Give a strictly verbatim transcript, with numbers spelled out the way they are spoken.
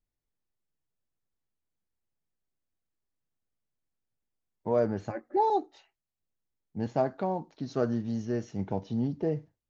Ouais, mais ça compte. Mais ça compte qu'il soit divisé, c'est une continuité.